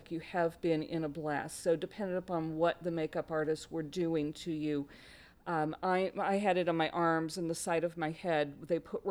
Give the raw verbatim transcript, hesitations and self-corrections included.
you have been in a blast. So depending upon what the makeup artists were doing to you, um, I, I had it on my arms and the side of my head. They put